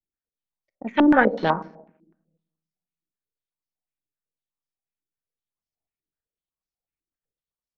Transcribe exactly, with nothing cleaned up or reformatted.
Sen başla.